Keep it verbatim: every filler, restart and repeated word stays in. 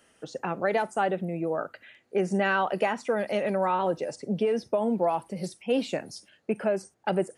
uh, right outside of New York, is now a gastroenterologist, gives bone broth to his patients because of its